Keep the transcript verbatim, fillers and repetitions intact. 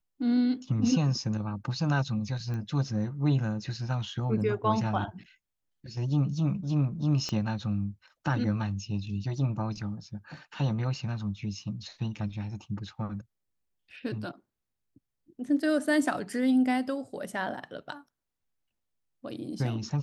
嗯，挺现实的吧，不是那种就是作者为了就是让所有人都主角活下来，光环。就是硬硬硬硬写那种大嗯，圆满结局，就硬包饺子，他也没有写那种剧情，所以感觉还是挺不错的。嗯，是的。你看最后三小只应该都活下来了吧？我印象对，中。三